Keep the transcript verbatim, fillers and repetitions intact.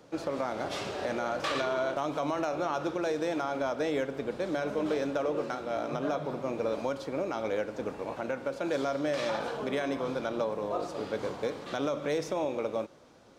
சொல்கிறாங்க. ஏன்னா சில நாங்கள் கமாண்டாக இருந்தோம், அதுக்குள்ளே இதே நாங்கள் அதையும் எடுத்துக்கிட்டு மேற்கொண்டு எந்த அளவுக்கு நாங்கள் நல்லா கொடுக்கணுங்கிற முயற்சிகளும் நாங்கள் எடுத்துக்கிட்டுருக்கோம். ஹண்ட்ரட் பர்சன்ட் எல்லாருமே பிரியாணிக்கு வந்து நல்ல ஒரு ஃபீட்பேக் இருக்குது, நல்ல ப்ரைஸும் உங்களுக்கு வந்து